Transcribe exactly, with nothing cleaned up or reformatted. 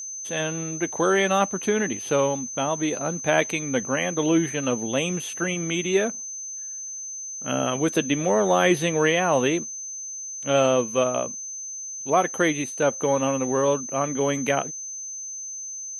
and Aquarian opportunity. So I'll be unpacking the grand illusion of lamestream media uh, with the demoralizing reality of uh, a lot of crazy stuff going on in the world, ongoing ga-